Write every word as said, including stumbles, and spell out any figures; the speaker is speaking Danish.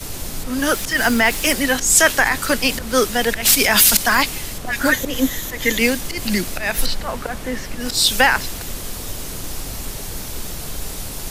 Du er nødt til at mærke ind i dig selv. Der er kun en, der ved, hvad det rigtige er for dig. Der er kun en, der kan leve dit liv. Og jeg forstår godt, det er skide svært.